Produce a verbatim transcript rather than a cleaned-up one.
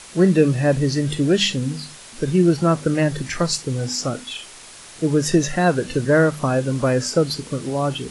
Wyndham had his intuitions, but he was not the man to trust them as such. It was his habit to verify them by a subsequent logic.